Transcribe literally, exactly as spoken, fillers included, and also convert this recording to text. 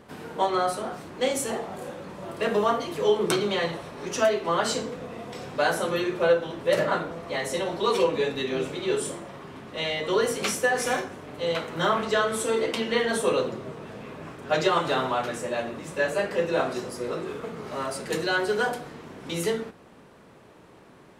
Ondan sonra neyse. Ve babam dedi ki oğlum benim yani üç aylık maaşım. Ben sana böyle bir para bulup veremem. Yani seni okula zor gönderiyoruz biliyorsun. E, dolayısıyla istersen e, ne yapacağını söyle, birilerine soralım. Hacı amcam var mesela dedi. İstersen Kadir amcana soralım. Ondan sonra Kadir amca da bizim